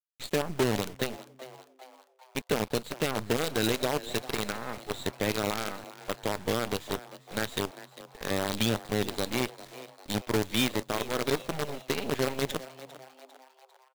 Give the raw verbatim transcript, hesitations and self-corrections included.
Você tem uma banda, não tem? Então, quando você tem uma banda, é legal de você treinar, você pega lá a tua banda, você, né, você é, alinha com eles ali, improvisa e tal. Agora eu como não tenho, geralmente eu